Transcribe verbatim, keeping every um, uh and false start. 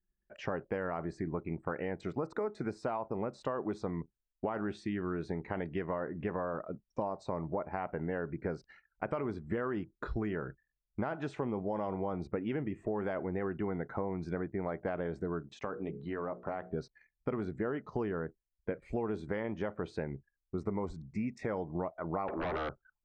chart there, obviously looking for answers. Let's go to the South and let's start with some wide receivers and kind of give our give our thoughts on what happened there, because I thought it was very clear, not just from the one-on-ones, but even before that when they were doing the cones and everything like that as they were starting to gear up practice, that it was very clear that Florida's Van Jefferson was the most detailed route runner